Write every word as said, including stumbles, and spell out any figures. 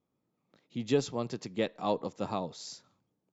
he just wanted to get out of the house